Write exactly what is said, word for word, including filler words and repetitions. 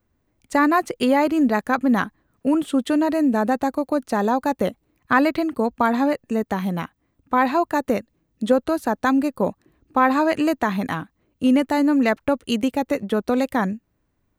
ᱪᱟᱱᱟᱪ ᱮᱭᱟᱭ ᱨᱤᱧ ᱨᱟᱠᱟᱵ ᱮᱱᱟ ᱩᱱ ᱥᱩᱪᱚᱱᱟ ᱨᱮᱱ ᱫᱟᱫᱟ ᱛᱟᱠᱚᱠᱚ ᱪᱟᱞᱟᱣ ᱠᱟᱛᱮ ᱟᱞᱮ ᱴᱷᱮᱱ ᱠᱚ ᱯᱟᱲᱦᱟᱣ ᱮᱫ ᱞᱮ ᱛᱟᱦᱮᱱᱟ᱾ ᱯᱟᱲᱦᱟᱣ ᱠᱟᱛᱮᱫ ᱡᱚᱛᱚ ᱥᱟᱛᱟᱢ ᱜᱮᱠᱚ ᱯᱟᱲᱦᱟᱣ ᱮᱫ ᱞᱮ ᱛᱟᱦᱮᱸᱫᱼᱟ᱾ ᱤᱱᱟᱹ ᱛᱟᱭᱱᱚᱢ ᱞᱮᱯᱴᱚᱯ ᱤᱫᱤ ᱠᱟᱛᱮᱫ ᱡᱚᱛᱚ ᱞᱮᱠᱟᱱ